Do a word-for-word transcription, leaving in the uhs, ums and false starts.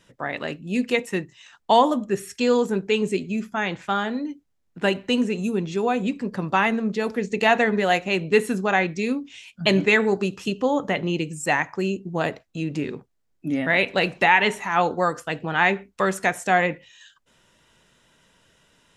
right? Like you get to all of the skills and things that you find fun, like things that you enjoy, you can combine them jokers together and be like, hey, this is what I do. Mm-hmm. And there will be people that need exactly what you do. Yeah. Right. Like that is how it works. Like when I first got started,